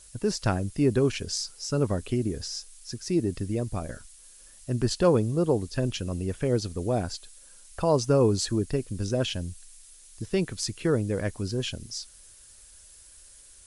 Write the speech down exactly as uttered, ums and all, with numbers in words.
At this time Theodosius, son of Arcadius, succeeded to the empire, and bestowing little attention on the affairs of the West, caused those who had taken possession to think of securing their acquisitions.